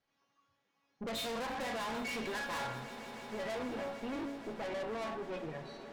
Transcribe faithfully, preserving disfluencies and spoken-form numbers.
Deixeu refredar un xic la carn, talleu-hi el fil i talleu-lo a rodelles.